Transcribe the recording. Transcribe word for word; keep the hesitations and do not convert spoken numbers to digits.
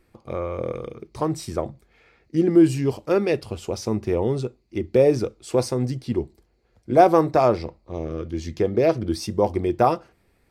euh, trente-six ans. Il mesure un mètre soixante et onze et pèse soixante-dix kilos. L'avantage euh, de Zuckerberg, de Cyborg Meta,